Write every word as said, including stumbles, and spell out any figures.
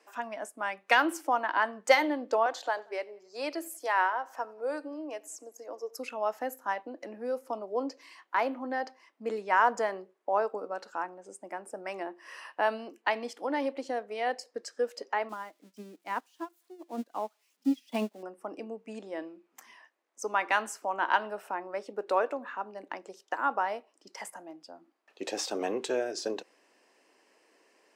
Fangen wir erstmal ganz vorne an, denn in Deutschland werden jedes Jahr Vermögen, jetzt müssen sich unsere Zuschauer festhalten, in Höhe von rund hundert Milliarden Euro übertragen. Das ist eine ganze Menge. Ähm, ein nicht unerheblicher Wert betrifft einmal die Erbschaften und auch die Schenkungen von Immobilien. So mal ganz vorne angefangen, welche Bedeutung haben denn eigentlich dabei die Testamente? Die Testamente sind